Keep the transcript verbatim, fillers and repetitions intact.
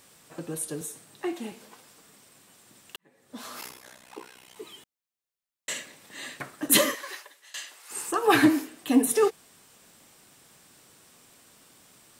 the blisters. Okay. Someone can still